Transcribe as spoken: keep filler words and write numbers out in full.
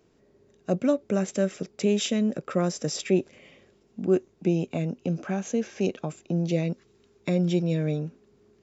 A blockbuster flotation across the strait would be an impressive feat of engineering